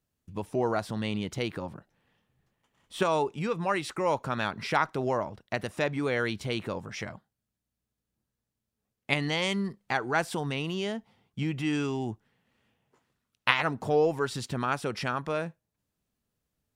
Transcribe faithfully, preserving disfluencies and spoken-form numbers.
before WrestleMania TakeOver. So you have Marty Scurll come out and shock the world at the February TakeOver show. And then at WrestleMania, you do Adam Cole versus Tommaso Ciampa